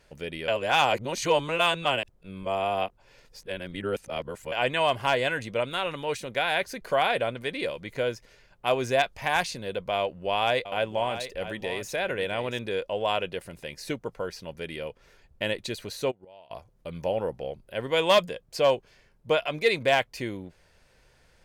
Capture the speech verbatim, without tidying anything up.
video. Ah, no show man. And I'm Aberfoyle. I know I'm high energy, but I'm not an emotional guy. I actually cried on the video because I was that passionate about why I launched Every Day is Saturday. And I went into a lot of different things, super personal video. And it just was so raw and vulnerable. Everybody loved it. So, but I'm getting back to